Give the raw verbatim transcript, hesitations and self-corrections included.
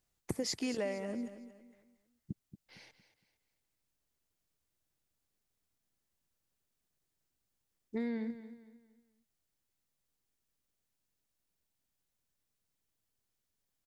تشكيلة يعني. امم.